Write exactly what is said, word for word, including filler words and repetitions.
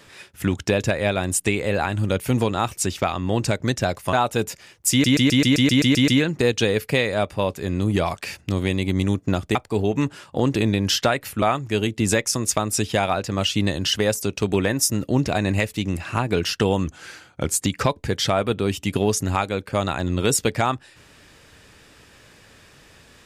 Flug Delta Airlines D L hundertfünfundachtzig war am Montagmittag gestartet. Ziel der J F K Airport in New York. Nur wenige Minuten nachdem abgehoben und in den Steigflug geriet die sechsundzwanzig Jahre alte Maschine in schwerste Turbulenzen und einen heftigen Hagelsturm. Als die Cockpitscheibe durch die großen Hagelkörner einen Riss bekam,